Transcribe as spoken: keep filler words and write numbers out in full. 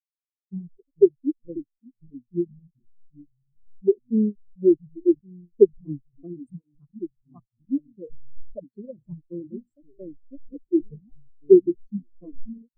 Được biết về các thành viên mỗi khi người thầy đầu tiên từng ngày bày ra nắm được hoặc viết được, thậm chí là dòng tôi lấy sách đầu trước bất kỳ đó để được trả vào tay